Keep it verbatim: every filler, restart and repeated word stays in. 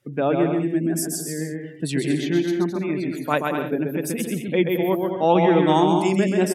Rebellion isn't necessary. Does your insurance company, as you fight for the benefits that you paid for all year long, deem it necessary?